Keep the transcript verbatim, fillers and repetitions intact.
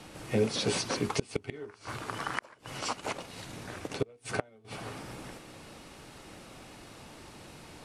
and it's just, it disappears. So that's kind of